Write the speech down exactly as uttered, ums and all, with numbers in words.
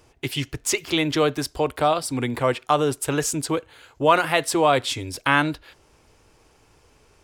If you've particularly enjoyed this podcast and would encourage others to listen to it, why not head to iTunes and